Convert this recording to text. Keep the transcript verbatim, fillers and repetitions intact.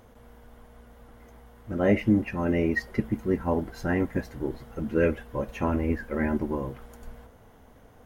Malaysian Chinese typically hold the same festivals observed by Chinese around the world.